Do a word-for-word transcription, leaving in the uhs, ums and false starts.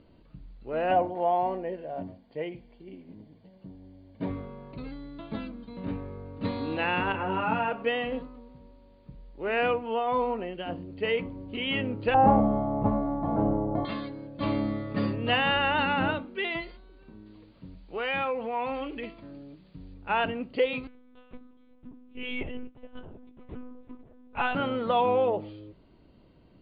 Well, wanted I take heed. Now I've been well wanted I take heed in time. Now I've been well wanted I didn't take heed in time. I done lost